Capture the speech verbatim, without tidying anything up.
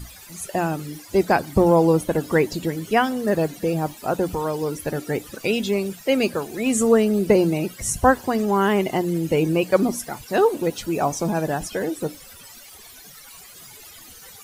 Um, they've got Barolos that are great to drink young, that have, they have other Barolos that are great for aging. They make a Riesling, they make sparkling wine, and they make a Moscato, which we also have at Esther's. That's